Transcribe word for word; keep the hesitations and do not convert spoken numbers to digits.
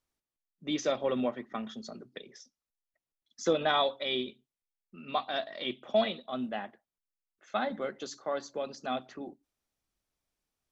these are holomorphic functions on the base. So now a, a point on that fiber just corresponds now to